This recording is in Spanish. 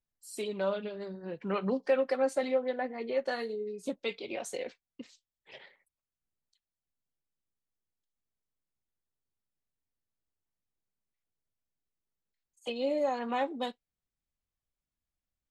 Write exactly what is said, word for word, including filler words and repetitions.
Sí, no, no, no, nunca, nunca me han salido bien las galletas y siempre he querido hacer. Sí, además me,